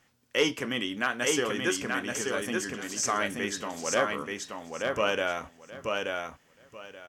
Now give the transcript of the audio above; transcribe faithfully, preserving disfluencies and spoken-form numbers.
a committee, not necessarily committee, this committee, because I think this you're committee deciding based on whatever, based on whatever. But uh, but uh, but uh.